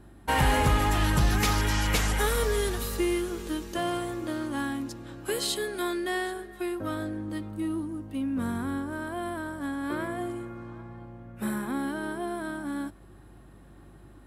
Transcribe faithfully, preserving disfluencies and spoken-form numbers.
I'm in a field of dandelions, wishing on everyone that you'd be mine, mine.